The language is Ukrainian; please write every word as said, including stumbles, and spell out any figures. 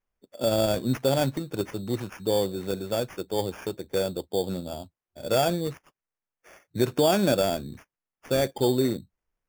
Інстаграм-фільтри – це дуже чудова візуалізація того, що таке доповнена реальність. Віртуальна реальність – це коли